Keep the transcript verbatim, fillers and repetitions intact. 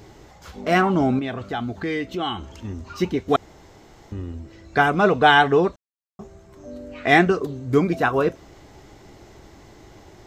eo nó mẹ rồi chạm một kê chọn chỉ cái quay cả mấy lục gà đốt em được đúng cái chảo ấy